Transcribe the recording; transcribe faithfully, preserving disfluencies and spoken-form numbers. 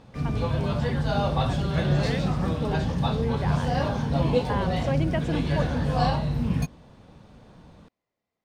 Um, so I think that's an important